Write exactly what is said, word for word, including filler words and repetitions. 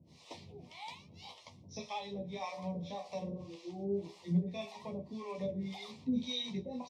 sekali lagi Armor Shutter dulu diberikan kepada Kuro dari Tiki ditembak